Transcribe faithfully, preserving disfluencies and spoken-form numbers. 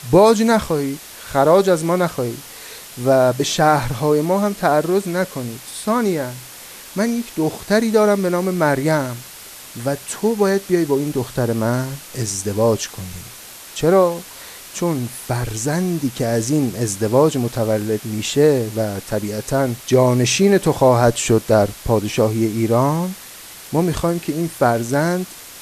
باج نخواهید، خراج از ما نخواهید و به شهرهای ما هم تعرض نکنید. ثانیاً من یک دختری دارم به نام مریم و تو باید بیای با این دختر من ازدواج کنی. چرا؟ چون فرزندی که از این ازدواج متولد میشه و طبیعتاً جانشین تو خواهد شد در پادشاهی ایران، ما میخوایم که این فرزند